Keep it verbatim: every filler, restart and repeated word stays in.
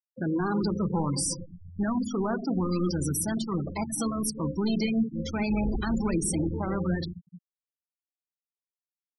The land of the horse, known throughout the world as a center of excellence for breeding, training, and racing thoroughbred.